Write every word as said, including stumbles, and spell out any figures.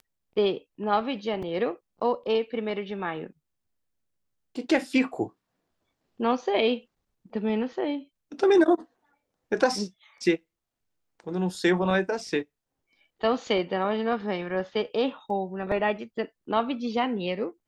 D, nove de janeiro ou E, primeiro de maio? O que, que é fico? Não sei. Também não sei. Eu também não. Letra C. Quando eu não sei, eu vou na letra C. Então, C, dezenove de novembro. Você errou. Na verdade, nove de janeiro